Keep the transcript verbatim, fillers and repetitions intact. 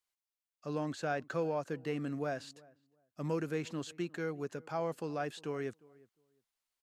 alongside co-author Damon West, a motivational speaker with a powerful life story of